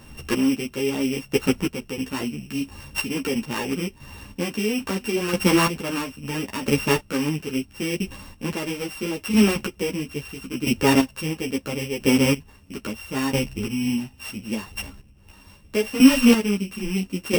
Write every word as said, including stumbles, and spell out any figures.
그렇게 해야지 그때 살기 지금 살기 여기 같이 emocional dramas bun adresat pământului țării, în care răsună cele mai puternice și zgudritoare accente de prevedereri după soare, lumină și viață. Personajele aritmetice